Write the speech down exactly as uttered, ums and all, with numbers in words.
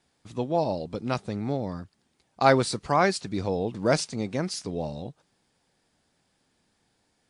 of the wall, but nothing more. I was surprised to behold, resting against the wall